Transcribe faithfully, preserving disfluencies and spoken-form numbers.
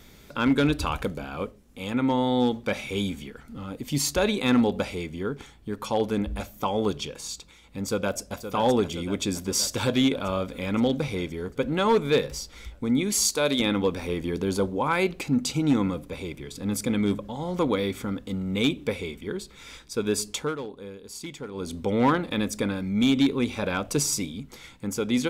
I'm going to talk about animal behavior. Uh, if you study animal behavior, you're called an ethologist. And so that's ethology, which is the study of animal behavior. But know this, when you study animal behavior, there's a wide continuum of behaviors, and it's going to move all the way from innate behaviors. So this turtle, a sea turtle is born, and it's going to immediately head out to sea. And so these are